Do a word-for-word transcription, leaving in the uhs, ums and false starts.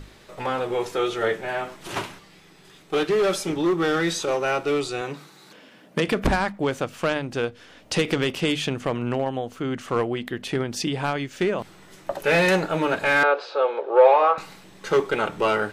I'm on to both those right now. But I do have some blueberries, so I'll add those in. Make a pact with a friend to take a vacation from normal food for a week or two and see how you feel. Then I'm going to add some raw coconut butter.